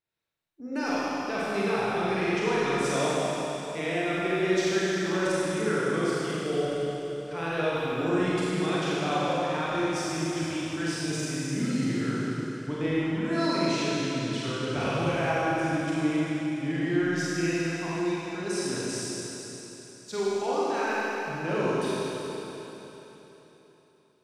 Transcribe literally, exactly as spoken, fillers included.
No, definitely not. I'm gonna enjoy myself, and I'm gonna get straight through the rest of the year. Most people kind of worry too much about what happens in between Christmas and New Year when they really should be concerned about what happens in between New Year's and only Christmas. So on that note,